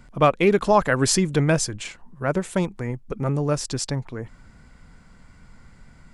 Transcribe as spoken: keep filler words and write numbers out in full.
About eight o'clock I received a message, rather faintly, but nonetheless distinctly.